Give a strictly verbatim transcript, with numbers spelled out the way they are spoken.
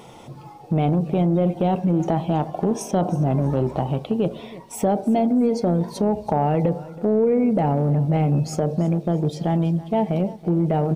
मेनू के अंदर क्या मिलता है आपको, सब मेनू मिलता है, ठीक है। सब मेनू is also called pull down menu. सब मेनू का दूसरा नेम क्या है, पुल डाउन